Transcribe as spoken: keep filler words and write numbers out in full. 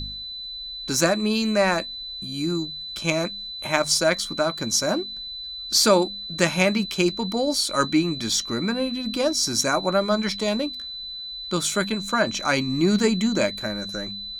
Does that mean that you can't have sex without consent? So the handicapables are being discriminated against? Is that what I'm understanding? Those frickin' French. I knew they do that kind of thing.